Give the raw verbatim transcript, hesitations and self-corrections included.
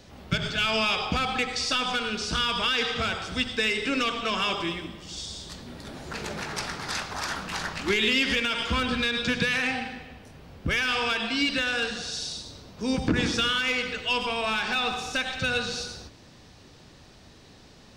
But our public servants have iPads which they do not know how to use. We live in a continent today where our leaders who preside over our health sectors